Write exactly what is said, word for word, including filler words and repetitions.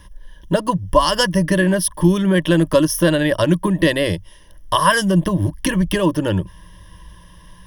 నాకు బాగా దగ్గరైన స్కూల్మేట్లను కలుస్తానని అనుకుంటేనే ఆనందంతో ఉక్కిరిబిక్కిరి అవుతున్నాను.